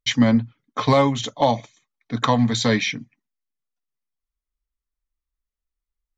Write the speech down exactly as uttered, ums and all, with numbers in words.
Englishman closed off the conversation.